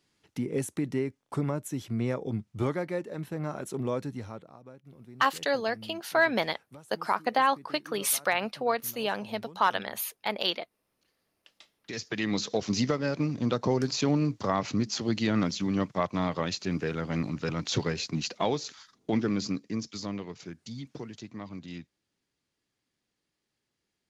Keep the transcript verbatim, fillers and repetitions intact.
Die S P D kümmert sich mehr um Bürgergeldempfänger als um Leute, die hart arbeiten und wenig After lurking for a minute, the crocodile quickly sprang towards the young hippopotamus and ate it. Die S P D muss offensiver werden in der Koalition. Brav mitzuregieren als Juniorpartner reicht den Wählerinnen und Wählern zu Recht nicht aus. Und wir müssen insbesondere für die Politik machen, die